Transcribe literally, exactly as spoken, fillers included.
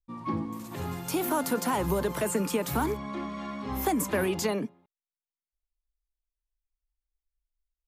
T V Total wurde präsentiert von Finsbury Gin.